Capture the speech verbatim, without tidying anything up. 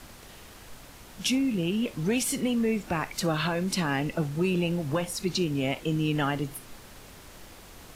Julie recently moved back to her hometown of Wheeling, West Virginia in the United States.